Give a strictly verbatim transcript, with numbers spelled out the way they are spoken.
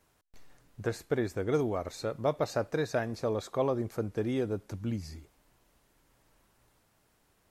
Després de graduar-se, va passar tres anys a l'Escola d'Infanteria de Tbilisi.